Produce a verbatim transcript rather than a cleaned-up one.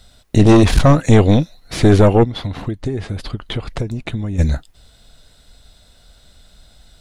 Il est fin et rond, ses arômes sont fruités et sa structure tannique moyenne.